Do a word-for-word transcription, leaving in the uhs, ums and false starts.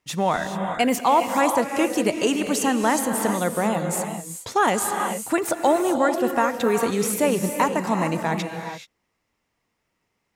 more. And is all priced at fifty to eighty percent less than similar brands. Plus, Quince only works with factories that use safe and ethical manufacturing.